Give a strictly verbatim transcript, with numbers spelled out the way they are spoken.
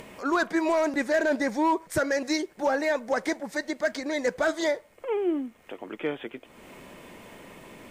Lou et puis moi, on devait rendez-vous samedi pour aller en Boaké pour fêter Pâques. Nous, il n'est pas venu. Hmm. C'est compliqué, c'est qui?